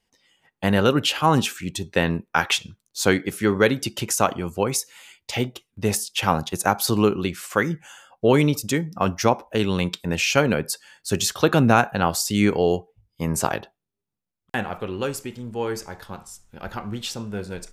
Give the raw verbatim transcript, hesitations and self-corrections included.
and a little challenge for you to then action. So if you're ready to kickstart your voice, take this challenge. It's absolutely free. All you need to do, I'll drop a link in the show notes. So just click on that and I'll see you all inside. And I've got a low speaking voice. I can't, I can't reach some of those notes